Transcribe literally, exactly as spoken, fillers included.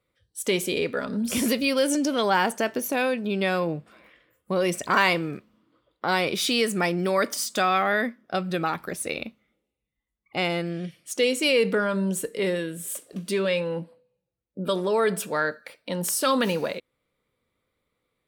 Stacey Abrams. Because if you listen to the last episode, you know, well, at least I'm, I she is my North Star of democracy. And Stacey Abrams is doing the Lord's work in so many ways.